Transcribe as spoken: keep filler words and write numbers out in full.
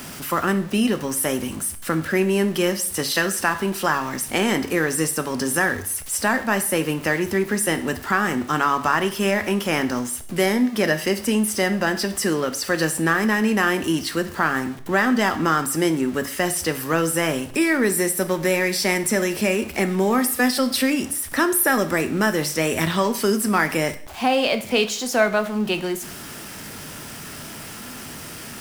for unbeatable savings. From premium gifts to show-stopping flowers and irresistible desserts, start by saving thirty-three percent with Prime on all body care and candles. Then get a fifteen-stem bunch of tulips for just nine ninety-nine each with Prime. Round out Mom's menu with festive rosé, irresistible berry chantilly cake, and more special treats. Come celebrate Mother's Day at Whole Foods Market. Hey, it's Paige DeSorbo from Giggly's.